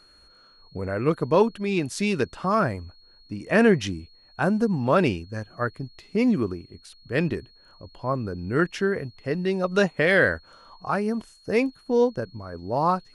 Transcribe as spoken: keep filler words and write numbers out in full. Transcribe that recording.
When I look about me and see the time, the energy, and the money that are continually expended upon the nurture and tending of the hair, I am thankful that my lot